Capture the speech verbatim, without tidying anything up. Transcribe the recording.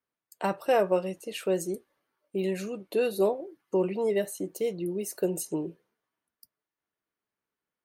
Après avoir été choisi, il joue deux ans pour l'université du Wisconsin.